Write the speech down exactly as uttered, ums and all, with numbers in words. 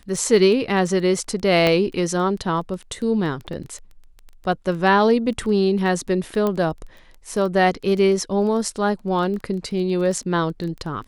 The city, as it is today, is on top of two mountains, but the valley between has been filled up so that it is almost like one continuous mountain top.